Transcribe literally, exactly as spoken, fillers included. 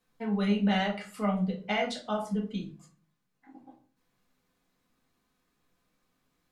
way back from the edge of the pit.